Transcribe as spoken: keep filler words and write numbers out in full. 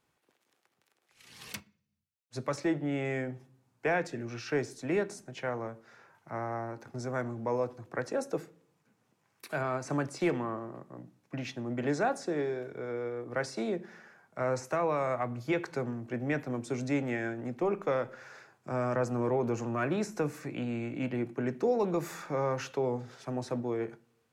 За последние пять или уже шесть лет с начала э, так называемых болотных протестов э, сама тема публичной мобилизации э, в России э, стала объектом, предметом обсуждения не только э, разного рода журналистов и, или политологов, э, что, само собой,